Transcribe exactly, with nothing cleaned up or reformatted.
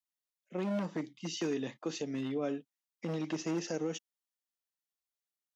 reino ficticio de la Escocia medieval en el que se desarrolla